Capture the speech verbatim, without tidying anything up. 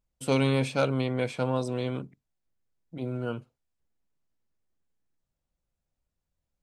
Sorun yaşar mıyım, yaşamaz mıyım bilmiyorum.